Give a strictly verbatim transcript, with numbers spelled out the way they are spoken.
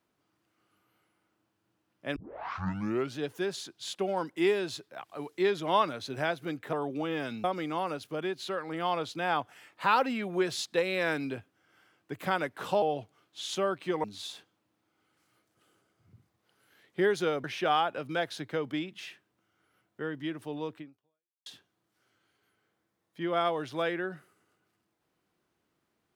And if this storm is is on us, it has been color wind coming on us, but it's certainly on us now. How do you withstand the kind of cold circulars? Here's a shot of Mexico Beach. Very beautiful looking place. A few hours later,